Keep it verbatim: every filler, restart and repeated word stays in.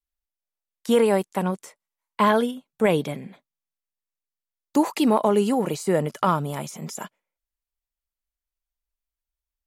Kirjoittanut Ali Braden. Tuhkimo oli juuri syönyt aamiaisensa.